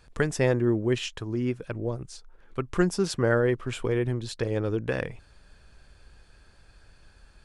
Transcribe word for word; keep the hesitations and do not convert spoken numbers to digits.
Prince Andrew wished to leave at once, but Princess Mary persuaded him to stay another day.